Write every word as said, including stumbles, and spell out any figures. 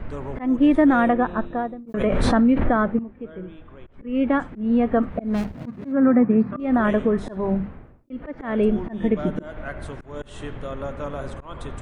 സംഗീത നാടക അക്കാദമിയുടെ സംയുക്താഭിമുഖ്യത്തിൽ ക്രീഡ നീയകം എന്ന കുട്ടികളുടെ ദേശീയ നാടകോത്സവവും ശില്പശാലയും സംഘടിപ്പിച്ചു.